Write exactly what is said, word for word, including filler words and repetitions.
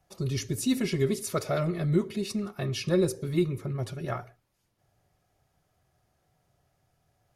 und die spezifische Gewichtsverteilung ermöglichen ein schnelles Bewegen von Material.